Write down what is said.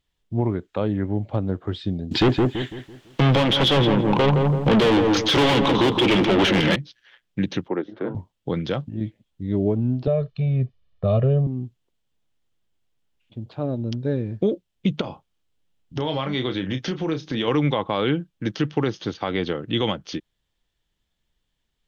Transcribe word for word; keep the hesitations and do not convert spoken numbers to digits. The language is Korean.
모르겠다. 일본판을 볼 수 있는지. 한번 찾아볼까? 어, 나 들어보니까 그것도 좀 보고 싶네. 리틀 포레스트 어, 원작. 이, 이게 원작이 나름 괜찮았는데. 어? 있다. 너가 말한 게 이거지. 리틀 포레스트 여름과 가을, 리틀 포레스트 사계절. 이거 맞지?